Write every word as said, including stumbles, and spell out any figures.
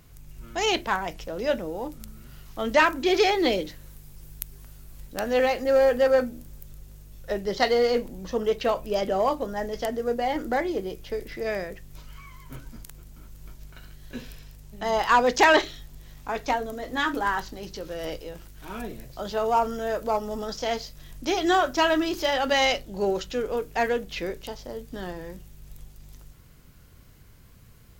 Hey, Pykill, you know. And dabbed it in it. Then they reckon they were, they were, uh, they said uh, somebody chopped the head off, and then they said they were burying it churchyard. uh, I was telling, I was telling them at Nad last night about you. Ah, yes. And so one, uh, one woman says, did not tell me said about ghosts or Herod Church. I said, no.